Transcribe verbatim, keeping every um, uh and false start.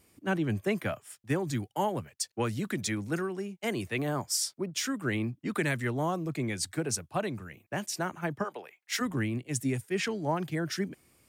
not even think of. They'll do all of it, while you can do literally anything else. With TruGreen, you can have your lawn looking as good as a putting green. That's not hyperbole. TruGreen is the official lawn care treatment.